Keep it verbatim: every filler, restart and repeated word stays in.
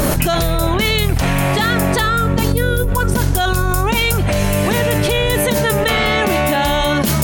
going downtown. The youth ones are going with the kids in America.